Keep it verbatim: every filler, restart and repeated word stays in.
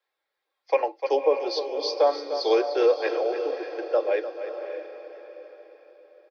Von Oktober bis Ostern sollte ein Auto mit Winterreifen fahren.